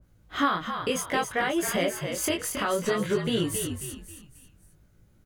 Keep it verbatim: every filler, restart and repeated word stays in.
हाँ, इसका प्राइस है सिक्स थाउजेंड रुपीज।